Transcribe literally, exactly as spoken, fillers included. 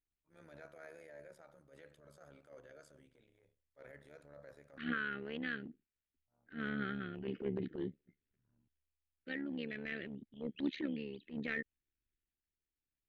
में मजा तो आएगा ही आएगा, साथ में बजट थोड़ा सा हल्का हो जाएगा सभी के लिए। पर हेड जो है थोड़ा पैसे कम हो हाँ जाएंगे। वही ना। हाँ। हाँ हाँ हाँ बिल्कुल बिल्कुल। हम्म। कर लूंगी मैं मैं वो पूछ लूंगी तीन चार